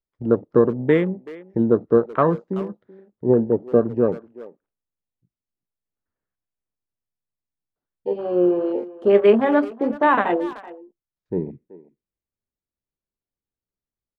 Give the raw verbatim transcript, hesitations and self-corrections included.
el doctor Ben, el doctor Austin o el doctor Joe. Eh, que deja el hospital. Sí.